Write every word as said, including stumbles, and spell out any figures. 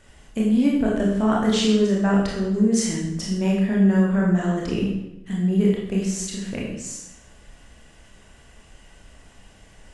It needed but the thought that she was about to lose him to make her know her malady and meet it face to face.